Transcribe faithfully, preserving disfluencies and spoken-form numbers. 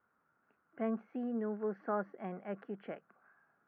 Pansy Novosource and Accucheck